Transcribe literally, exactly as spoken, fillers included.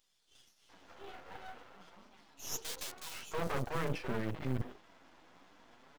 Что такое черепи?